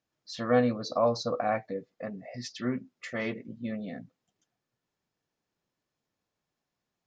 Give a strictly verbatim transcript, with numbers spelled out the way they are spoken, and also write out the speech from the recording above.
Sereni was also active in the Histadrut trade union.